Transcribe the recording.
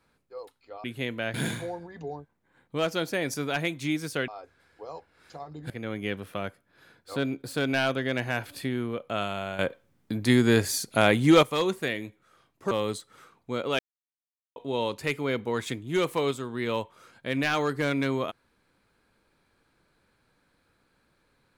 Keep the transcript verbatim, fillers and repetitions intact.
Oh, God. He came back. Reborn, reborn. Well, that's what I'm saying. So I think Jesus are... Uh, well, time to... Be- no one gave a fuck. Nope. So so now they're going to have to uh, do this uh, U F O thing. Propose, where, like, we'll take away abortion. U F Os are real. And now we're going to... Uh,